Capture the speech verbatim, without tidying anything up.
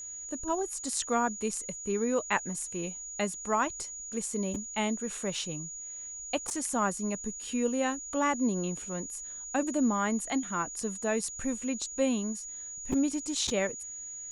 The poets described this ethereal atmosphere as bright, glistening, and refreshing, exercising a peculiar, gladdening influence over the minds and hearts of those privileged beings permitted to share it.